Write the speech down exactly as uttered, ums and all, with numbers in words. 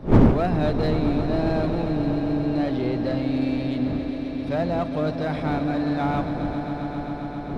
وهديناه النجدين فلا اقتحم العقبة